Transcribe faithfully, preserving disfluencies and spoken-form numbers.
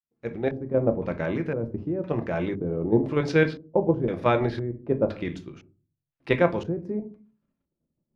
Εμπνεύστηκαν από τα καλύτερα στοιχεία των καλύτερων influencers, όπως η εμφάνιση και τα skills τους. Και κάπως έτσι